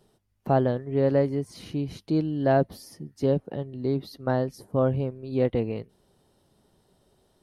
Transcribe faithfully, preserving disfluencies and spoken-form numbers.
Fallon realizes she still loves Jeff and leaves Miles for him yet again.